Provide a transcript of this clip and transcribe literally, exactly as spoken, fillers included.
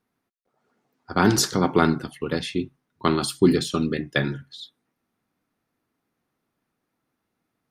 Abans que la planta floreixi, quan les fulles són ben tendres.